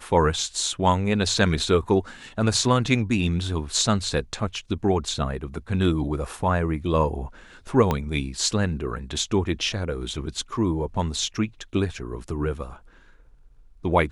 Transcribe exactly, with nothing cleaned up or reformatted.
forests swung in a semicircle, and the slanting beams of sunset touched the broadside of the canoe with a fiery glow, throwing the slender and distorted shadows of its crew upon the streaked glitter of the river. The white